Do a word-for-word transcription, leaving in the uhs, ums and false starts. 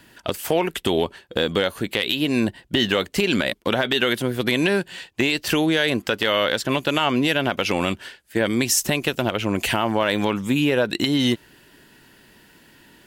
att folk då eh, börjar skicka in bidrag till mig. Och det här bidraget som vi fått in nu, det tror jag inte att jag... Jag ska nog inte namnge den här personen, för jag misstänker att den här personen kan vara involverad i